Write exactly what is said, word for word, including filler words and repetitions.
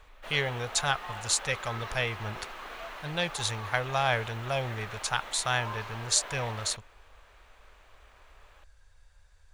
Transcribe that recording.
hearing the tap of the stick on the pavement, and noticing how loud and lonely the tap sounded in the stillness of